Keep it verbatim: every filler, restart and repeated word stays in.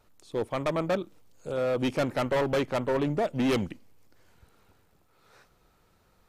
So, fundamental uh, we can control by controlling the V M D.